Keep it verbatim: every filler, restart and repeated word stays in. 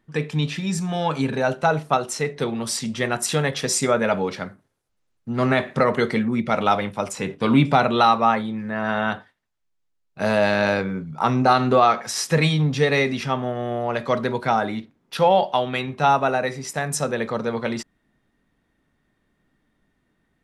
Tecnicismo, in realtà il falsetto è un'ossigenazione eccessiva della voce. Non è proprio che lui parlava in falsetto, lui parlava in, eh, eh, andando a stringere, diciamo, le corde vocali. Ciò aumentava la resistenza delle corde vocali.